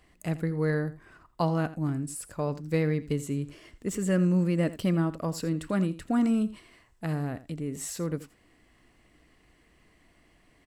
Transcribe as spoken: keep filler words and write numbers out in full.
everywhere all at once, called Very Busy. This is a movie that came out also in twenty twenty. Uh, it is sort of